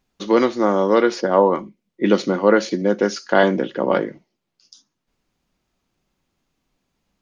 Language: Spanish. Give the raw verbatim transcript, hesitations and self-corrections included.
Los buenos nadadores se ahogan, y los mejores jinetes caen del caballo.